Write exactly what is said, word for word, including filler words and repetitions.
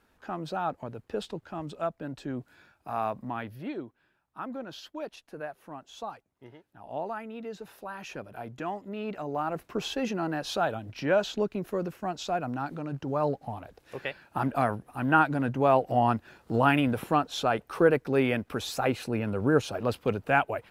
comes out or the pistol comes up into uh, my view, I'm going to switch to that front sight. Mm-hmm. Now all I need is a flash of it. I don't need a lot of precision on that sight. I'm just looking for the front sight. I'm not going to dwell on it. Okay. I'm, or, I'm not going to dwell on lining the front sight critically and precisely in the rear sight. Let's put it that way.